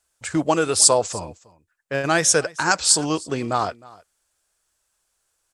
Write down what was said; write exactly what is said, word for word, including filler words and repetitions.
who wanted a cell phone. And I said, absolutely not.